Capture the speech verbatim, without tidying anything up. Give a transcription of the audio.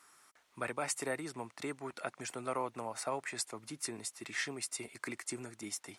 Борьба с терроризмом требует от международного сообщества бдительности, решимости и коллективных действий.